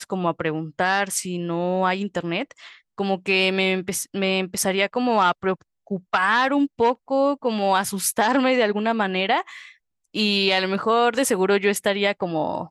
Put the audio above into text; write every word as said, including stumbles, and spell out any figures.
como a preguntar si no hay internet, como que me, empe- me empezaría como a preocupar un poco, como a asustarme de alguna manera y a lo mejor de seguro yo estaría como